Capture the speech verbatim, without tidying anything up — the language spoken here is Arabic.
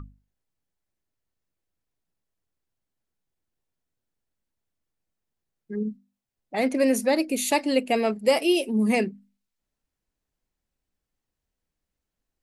مم. يعني انت بالنسبة لك الشكل كمبدئي مهم.